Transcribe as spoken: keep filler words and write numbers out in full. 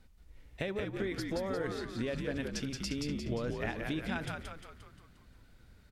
Hey, what hey, pre-explorers, the Edge N F T team was at VCon